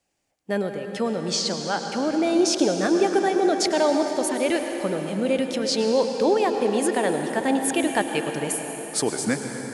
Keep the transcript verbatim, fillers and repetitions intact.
なので今日のミッションは鏡面意識の何百倍もの力を持つとされるこの眠れる巨人をどうやって自らの味方につけるかっていうことです。そうですね。